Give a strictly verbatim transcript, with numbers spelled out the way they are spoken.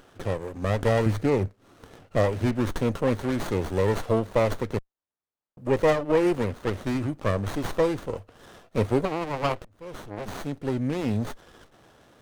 cover. My God is good. Uh, Hebrews ten twenty-three says, let us hold fast the without wavering, for he who promises faithful. If we're going to allow confession, that simply means